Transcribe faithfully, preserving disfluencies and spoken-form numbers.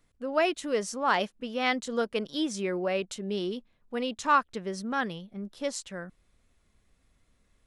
The way to his life began to look an easier way to me when he talked of his money and kissed her.